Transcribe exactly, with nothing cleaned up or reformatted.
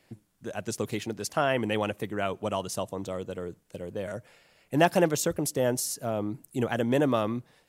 at this location at this time, and they want to figure out what all the cell phones are that are that are there. In that kind of a circumstance, um, you know, at a minimum,